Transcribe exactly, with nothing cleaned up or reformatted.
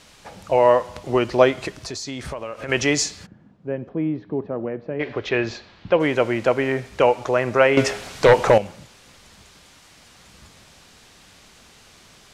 or would like to see further images, then please go to our website, which is w w w dot glenbride dot com.